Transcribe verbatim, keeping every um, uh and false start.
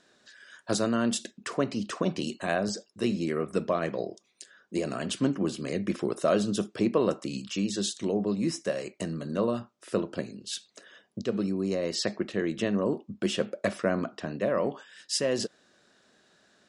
has announced twenty twenty as the Year of the Bible. The announcement was made before thousands of people at the Jesus Global Youth Day in Manila, Philippines. W E A Secretary-General Bishop Ephraim Tandero says